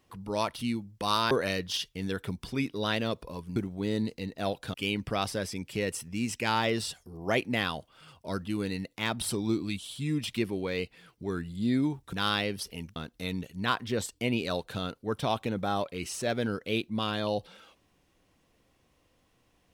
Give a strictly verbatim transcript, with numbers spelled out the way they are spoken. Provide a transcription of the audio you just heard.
brought to you by PureEdge in their complete lineup of good win and outcome game processing kits. These guys right now are doing an absolutely huge giveaway where you knives and hunt, and not just any elk hunt. We're talking about a seven or eight mile